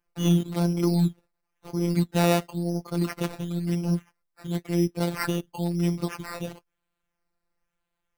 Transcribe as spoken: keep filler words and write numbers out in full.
Manual fue invitada como vocalista femenina al acreditarse como miembro oficial.